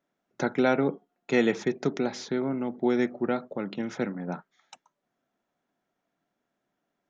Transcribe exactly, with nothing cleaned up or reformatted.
Está claro que el efecto placebo no puede curar cualquier enfermedad.